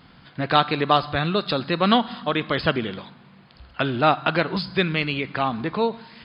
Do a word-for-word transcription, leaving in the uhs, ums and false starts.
ने कहा कि लिबास पहन लो, चलते बनो और ये पैसा भी ले लो। अल्लाह, अगर उस दिन मैंने ये काम, देखो